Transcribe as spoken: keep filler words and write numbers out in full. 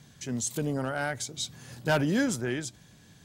spinning on our axis. Now to use these,